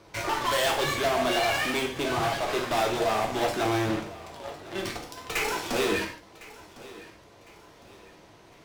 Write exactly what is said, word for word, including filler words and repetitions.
Kaya ako lang malakas. Milk tea mga kapatid bago ah. Bukas lang ngayon. Ayun.